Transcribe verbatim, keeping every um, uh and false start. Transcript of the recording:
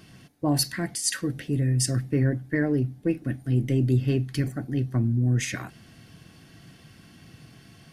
Whilst practice torpedoes are fired fairly frequently, they behave differently from moorshots.